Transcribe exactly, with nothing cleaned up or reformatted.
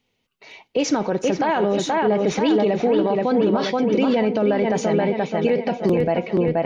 Esmakordselt ajaloos ületas riigile kuuluva fondi maht triljoni dollari taseme, kirjutab Bloomberg.